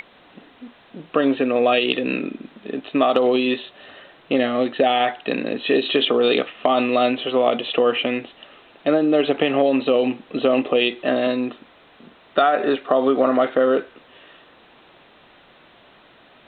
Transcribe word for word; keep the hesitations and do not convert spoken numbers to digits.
brings in the light, and it's not always, you know, exact, and it's just, it's just a really a fun lens. There's a lot of distortions. And then there's a pinhole and zone, zone plate, and that is probably one of my favorite